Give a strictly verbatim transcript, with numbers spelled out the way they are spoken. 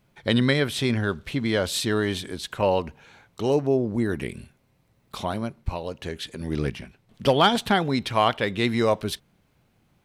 And you may have seen her P B S series. It's called Global Weirding, Climate, Politics, and Religion. The last time we talked, I gave you up as